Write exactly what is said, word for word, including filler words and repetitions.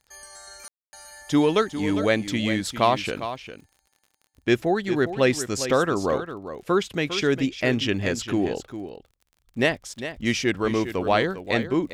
To alert you when to use caution. Before you replace the starter rope, first make sure the engine has cooled. Next, you should remove the wire and boot